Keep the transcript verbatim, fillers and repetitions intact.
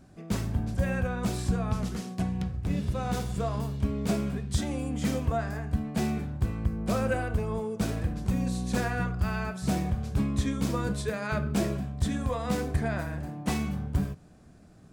That I'm sorry if I thought to change your mind, but I know that this time I've said too much, I've been too unkind.